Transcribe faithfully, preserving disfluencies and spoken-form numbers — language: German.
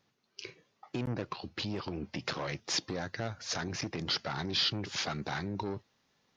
In der Gruppierung Die Kreuzberger sang sie den spanischen Fandango.